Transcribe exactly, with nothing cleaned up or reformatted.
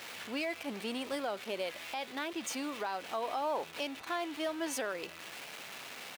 We are conveniently located at ninety-two Route zero zero in Pineville, Missouri.